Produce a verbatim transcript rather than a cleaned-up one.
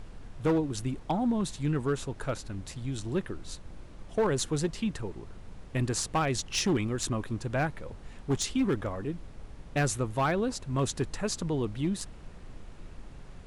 Though it was the almost universal custom to use liquors, Horace was a teetotaler and despised chewing or smoking tobacco, which he regarded as the vilest, most detestable abuse